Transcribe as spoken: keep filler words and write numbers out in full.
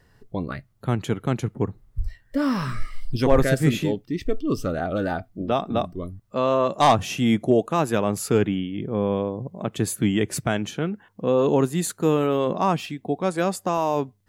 online. Cancer, cancer pur. Da. Jocuri care sunt și... optsprezece plus alea, alea. Da, da. Uh, a, și cu ocazia lansării uh, acestui expansion, uh, ori zis că, a, și cu ocazia asta